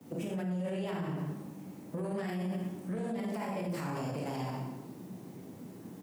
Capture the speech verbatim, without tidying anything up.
เพียงวันนี้หรือยังรู้ไหมเรื่องนั้นกลายเป็นข่าวใหญ่ไปแล้ว